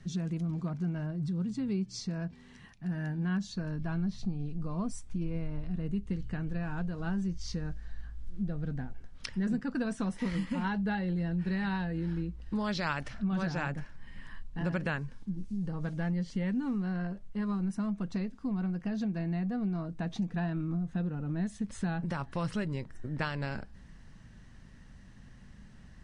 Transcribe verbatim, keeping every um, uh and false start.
Želim vam Gordana Đurđević. Naš današnji gost je rediteljka Andreja Ada Lazić. Dobar dan. Ne znam kako da vas oslovim. Ada ili Andreja ili... Može Ada. Može, Može Ada. Ada. Dobar dan. Dobar dan još jednom. Evo, na samom početku moram da kažem da je nedavno, tačnim krajem februara meseca... Da, poslednjeg dana